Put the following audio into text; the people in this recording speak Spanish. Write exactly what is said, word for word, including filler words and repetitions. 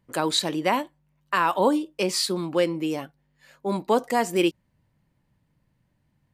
Causalidad a Hoy es un buen día, un podcast dirigido